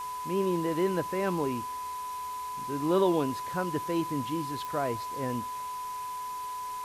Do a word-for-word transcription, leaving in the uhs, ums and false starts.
meaning that in the family, the little ones come to faith in Jesus Christ, and